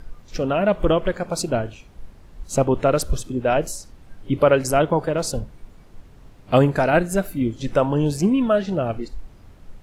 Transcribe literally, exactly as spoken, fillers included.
questionar a própria capacidade, sabotar as possibilidades e paralisar qualquer ação. Ao encarar desafios de tamanhos inimagináveis,